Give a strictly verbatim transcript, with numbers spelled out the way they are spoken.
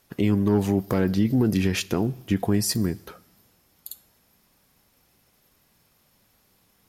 em um novo paradigma de gestão de conhecimento.